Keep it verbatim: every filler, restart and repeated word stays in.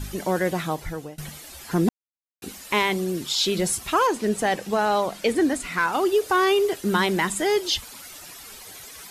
in order to help her with her money. And she just paused and said, well, isn't this how you find my message?